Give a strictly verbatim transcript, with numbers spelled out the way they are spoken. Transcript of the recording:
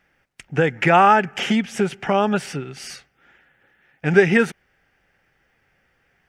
that God keeps His promises and that His